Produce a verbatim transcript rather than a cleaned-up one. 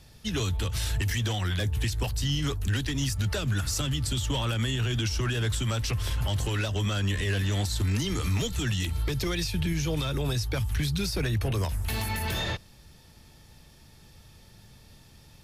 pilote. Et puis dans l'actualité sportive, le tennis de table s'invite ce soir à la Meilleray de Cholet avec ce match entre la Romagne et l'Alliance Nîmes-Montpellier. Météo à l'issue du journal, on espère plus de soleil pour demain.